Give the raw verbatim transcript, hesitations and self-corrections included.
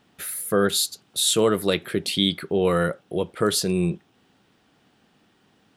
first sort of like critique or what person